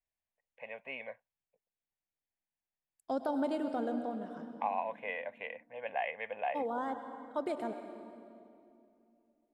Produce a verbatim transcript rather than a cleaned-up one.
เพนัลตี้ไหมโอ้ต้องไม่ได้ดูตอนเริ่มต้นนะคะอ๋อโอเคโอเคไม่เป็นไรไม่เป็นไรเพราะว่าเขาเบียดกัน